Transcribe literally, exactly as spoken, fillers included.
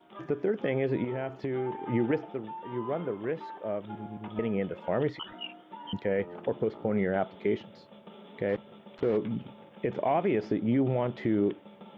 The third thing is that you have to you risk the you run the risk of getting into pharmacy, okay, or postponing your applications, okay. So it's obvious that you want to